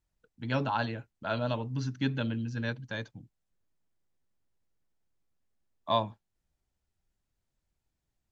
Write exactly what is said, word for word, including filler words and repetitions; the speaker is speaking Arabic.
بجودة عالية بأمانة، بتبسط جدا من الميزانيات بتاعتهم. اه.